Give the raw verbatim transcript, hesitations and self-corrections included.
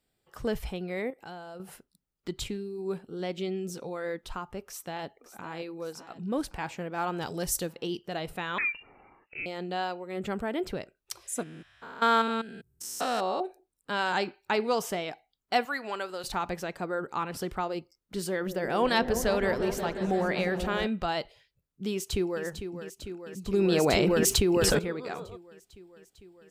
cliffhanger of the two legends or topics that I was most passionate about on that list of eight that I found. And uh, we're going to jump right into it. So, um, so uh, I, I will say every one of those topics I covered honestly probably deserves their own episode or at least like more airtime, but these two were, these two were, these two were blew me away. These two were, so here we go.